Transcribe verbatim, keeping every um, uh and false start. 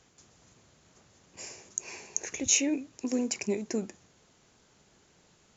включи лунтик на ютубе